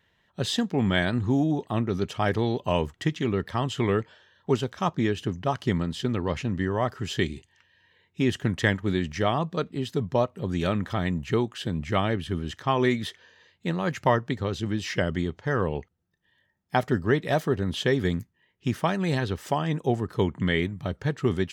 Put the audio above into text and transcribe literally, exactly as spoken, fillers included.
a simple man who, under the title of titular counselor, was a copyist of documents in the Russian bureaucracy. He is content with his job, but is the butt of the unkind jokes and jibes of his colleagues, in large part because of his shabby apparel. After great effort and saving, he finally has a fine overcoat made by Petrovich